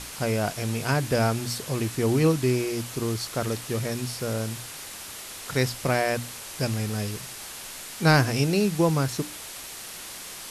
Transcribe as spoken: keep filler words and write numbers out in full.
kayak Amy Adams, Olivia Wilde, terus Scarlett Johansson, Chris Pratt, dan lain-lain. Nah, ini gue masuk